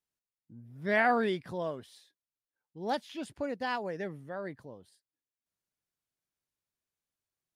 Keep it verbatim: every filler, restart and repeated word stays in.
Very close. Let's just put it that way. They're very close.